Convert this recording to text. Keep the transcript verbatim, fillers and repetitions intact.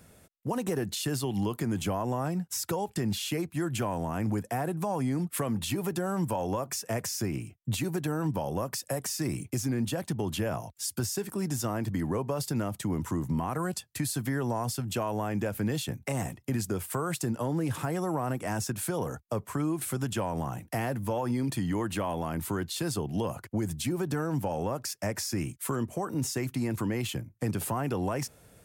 Want to get a chiseled look in the jawline? Sculpt and shape your jawline with added volume from Juvederm Volux X C. Juvederm Volux X C is an injectable gel specifically designed to be robust enough to improve moderate to severe loss of jawline definition. And it is the first and only hyaluronic acid filler approved for the jawline. Add volume to your jawline for a chiseled look with Juvederm Volux X C. For important safety information and to find a licensed